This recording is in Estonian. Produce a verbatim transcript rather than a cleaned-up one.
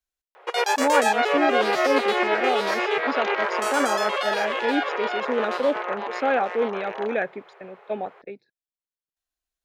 Maailma suurima põldusmaa raames visatakse tänavatele ja üksteise suunas rohkem kui saja tonni jagu üleküpsenud tomateid.